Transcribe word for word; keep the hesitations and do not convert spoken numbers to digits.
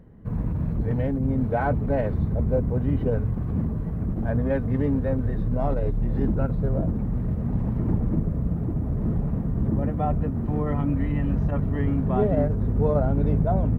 remaining in darkness of their position, and we are giving them this knowledge. This is not seva. What about the poor, hungry, and the suffering body? Yes, poor, hungry come.